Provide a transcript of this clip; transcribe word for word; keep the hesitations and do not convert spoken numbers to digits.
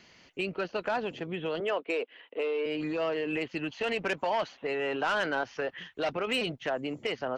In questo caso c'è bisogno che eh, gli, le istituzioni preposte, l'ANAS, la provincia, d'intesa